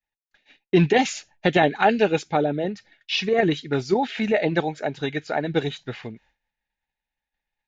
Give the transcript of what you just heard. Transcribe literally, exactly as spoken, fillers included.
Indes hätte ein anderes Parlament schwerlich über so viele Änderungsanträge zu einem Bericht befunden.